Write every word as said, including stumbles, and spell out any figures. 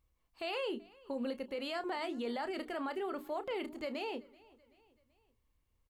Hey, உங்களுக்கு தெரியாம எல்லாரும் இருக்கிற மாதிரி ஒரு போட்டோ எடுத்துட்டேனே.